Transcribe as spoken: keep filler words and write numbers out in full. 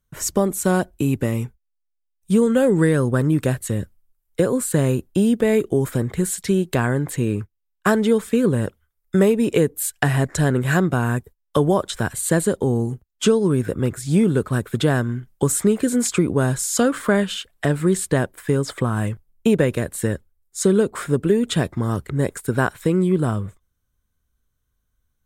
Sponsor eBay. You'll know real when you get it. It'll say eBay Authenticity Guarantee. And you'll feel it. Maybe it's a head-turning handbag, a watch that says it all, jewelry that makes you look like the gem, or sneakers and streetwear so fresh every step feels fly. eBay gets it. So look for the blue check mark next to that thing you love.